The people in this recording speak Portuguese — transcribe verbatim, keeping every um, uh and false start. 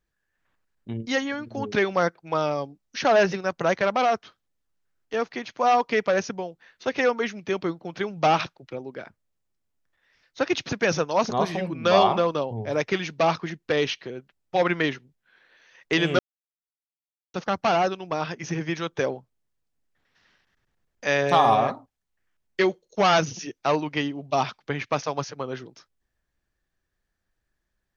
Hum. E aí eu encontrei uma, uma, um chalézinho na praia que era barato. E eu fiquei tipo, ah, ok, parece bom. Só que aí ao mesmo tempo eu encontrei um barco pra alugar. Só que tipo, você pensa, nossa, coisa de rico. Não, não, não. Era aqueles barcos de pesca, pobre mesmo. Ele hum. não só ficava parado no mar e servia de hotel. É... Tá. Eu quase aluguei o barco pra gente passar uma semana junto.